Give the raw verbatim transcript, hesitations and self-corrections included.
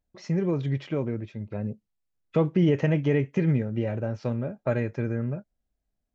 Sinir bozucu güçlü oluyordu çünkü hani çok bir yetenek gerektirmiyor bir yerden sonra para yatırdığında.